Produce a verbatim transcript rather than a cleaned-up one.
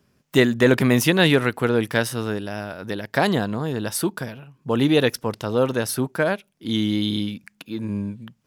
De, de lo que mencionas, yo recuerdo el caso de la, de la caña, ¿no? Y del azúcar. Bolivia era exportador de azúcar y, y